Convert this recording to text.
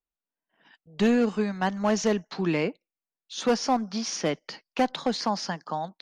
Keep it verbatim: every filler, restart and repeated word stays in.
deux rue Mademoiselle Poulet, soixante-dix-sept, quatre cent cinquante,